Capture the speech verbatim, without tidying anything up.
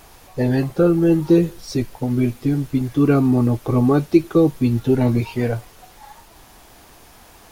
Eventualmente se convirtió en pintura monocromática o pintura ligera.